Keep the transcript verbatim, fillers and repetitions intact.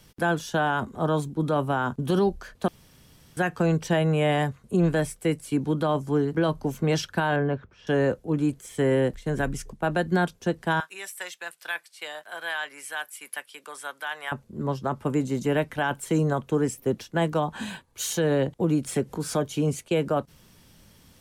dalsza rozbudowa dróg, to zakończenie inwestycji budowy bloków mieszkalnych przy ulicy Księdza Biskupa Bednarczyka. Jesteśmy w trakcie realizacji takiego zadania, można powiedzieć, rekreacyjno-turystycznego przy ulicy Kusocińskiego.